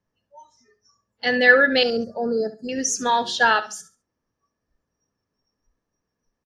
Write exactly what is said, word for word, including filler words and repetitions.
And there remained only a few small shops.